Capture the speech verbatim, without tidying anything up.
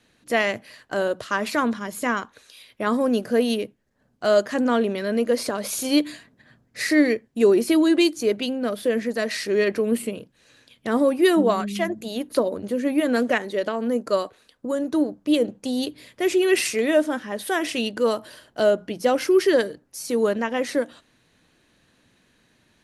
在呃爬上爬下，然后你可以呃看到里面的那个小溪是有一些微微结冰的，虽然是在十月中旬，然后越往山嗯，底走，你就是越能感觉到那个温度变低。但是因为十月份还算是一个呃比较舒适的气温，大概是